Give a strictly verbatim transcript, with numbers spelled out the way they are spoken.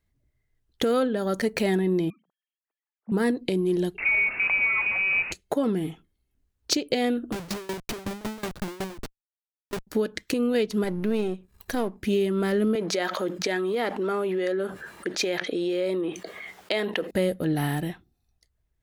Too loko kekene-ni man eni kome ci en oput ki ngwec madwir ka opye malo me jako jang yat ma oyelo ocek iye-ni ento pe olare.